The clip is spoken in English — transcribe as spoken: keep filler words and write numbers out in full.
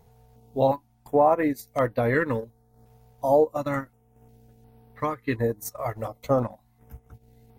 While coatis are diurnal, all other procyonids are nocturnal.